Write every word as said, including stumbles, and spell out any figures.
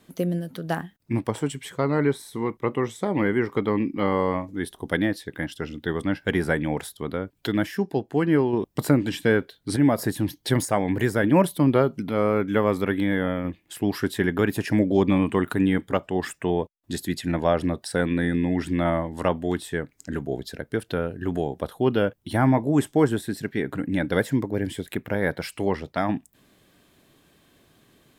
вот именно туда. Ну, по сути, психоанализ вот про то же самое. Я вижу, когда он... Э, есть такое понятие, конечно же, ты его знаешь, резонерство, да? Ты нащупал, понял, пациент начинает заниматься этим тем самым резонерством, да, для, для вас, дорогие слушатели, говорить о чем угодно, но только не про то, что действительно важно, ценно и нужно в работе любого терапевта, любого подхода. Я могу использовать терапию. Я говорю, нет, давайте мы поговорим все-таки про это. Что же там...